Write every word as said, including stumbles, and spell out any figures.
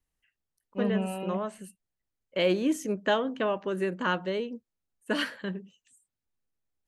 Olha, Uhum. nossa, é isso então que é o aposentar bem, sabe?